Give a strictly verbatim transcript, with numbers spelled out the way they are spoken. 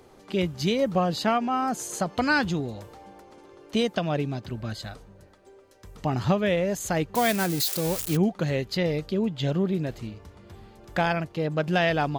કે જે ભાષામાં સપના જુઓ તે તમારી માતૃભાષા. પણ હવે સાયકો એનાલિસ્ટો એવું કહે છે કે એવું જરૂરી નથી, કારણ કે બદલાયેલા